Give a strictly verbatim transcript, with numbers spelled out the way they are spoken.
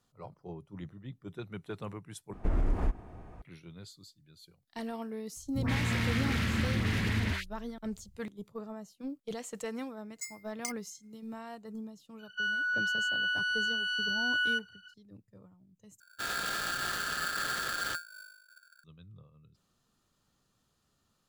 Alors pour tous les publics peut-être, mais peut-être un peu plus pour les jeunesse aussi, bien sûr. Alors le cinéma, cette année, on varie un petit peu les programmations. Et là, cette année, on va mettre en valeur le cinéma d'animation japonais. Comme ça, ça va faire plaisir aux plus grands et aux plus petits. Donc euh, voilà, on teste. Domaine, là, le...